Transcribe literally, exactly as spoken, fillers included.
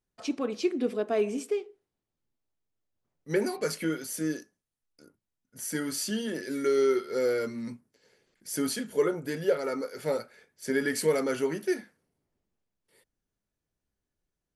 parti politique ne devrait pas exister. Mais non, parce que c'est c'est aussi le euh, c'est aussi le problème d'élire à la ma- enfin c'est l'élection à la majorité.